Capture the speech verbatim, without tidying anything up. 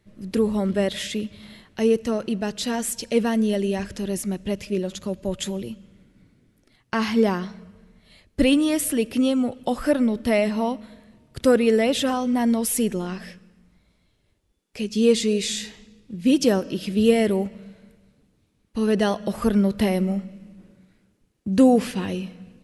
v druhom verši. A je to iba časť evanjelia, ktoré sme pred chvíľočkou počuli. A hľa, priniesli k nemu ochrnutého, ktorý ležal na nosidlách. Keď Ježiš videl ich vieru, povedal ochrnutému: Dúfaj,